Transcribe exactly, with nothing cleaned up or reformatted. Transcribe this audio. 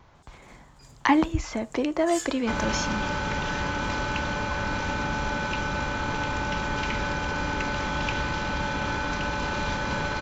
алиса передавай привет осени.